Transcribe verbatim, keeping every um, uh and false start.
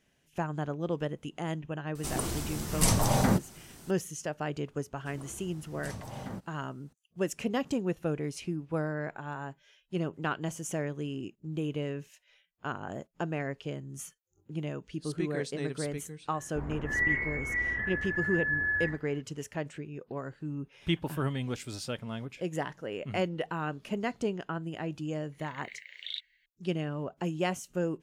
found that a little bit at the end when I was actually doing vocals. Most of the stuff I did was behind the scenes work, um, was connecting with voters who were, uh, you know, not necessarily Native uh, Americans, you know, people speakers, who are immigrants, native also native speakers, you know, people who had immigrated to this country or who... People for uh, whom English was a second language. Exactly. Mm-hmm. And um, connecting on the idea that, you know, a yes vote